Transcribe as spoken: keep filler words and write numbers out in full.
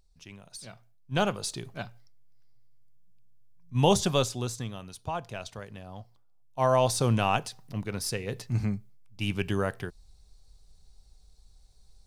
us. Yeah. None of us do. Yeah. Most of us listening on this podcast right now are also not, I'm going to say it, mm-hmm. diva directors.